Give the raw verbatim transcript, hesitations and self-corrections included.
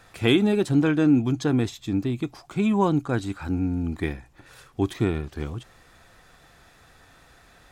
개인에게 전달된 문자 메시지인데 이게 국회의원까지 간 게 어떻게 돼요?